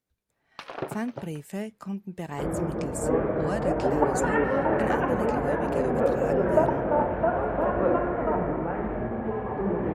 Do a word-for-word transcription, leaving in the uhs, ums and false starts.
Pfandbriefe konnten bereits mittels Orderklausel an andere Gläubiger übertragen werden.